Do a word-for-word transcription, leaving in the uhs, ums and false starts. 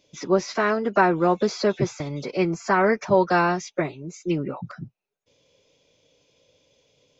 It was founded by Robert Surprenant in Saratoga Springs, New York.